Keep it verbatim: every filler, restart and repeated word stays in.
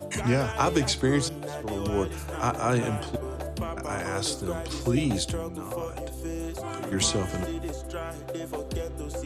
Yeah, I've experienced this, oh Lord. I, I implore, I ask them, please do not put yourself in